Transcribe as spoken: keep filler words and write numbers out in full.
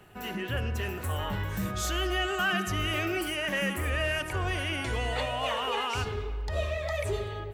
人真好，十年来今夜月。